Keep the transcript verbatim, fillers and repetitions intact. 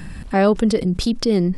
I opened it and peeped in.